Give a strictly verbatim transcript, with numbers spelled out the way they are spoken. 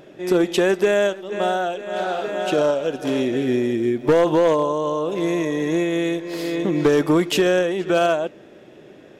تو که دقمت کردی بابایی بگو کی بر